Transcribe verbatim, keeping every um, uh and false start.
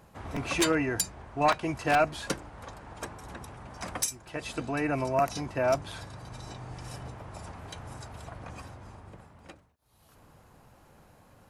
Make sure your locking tabs, you catch the blade on the locking tabs.